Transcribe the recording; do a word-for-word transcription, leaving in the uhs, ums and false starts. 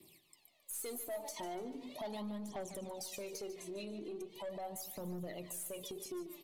Since that time, Parliament has demonstrated real independence from the executive.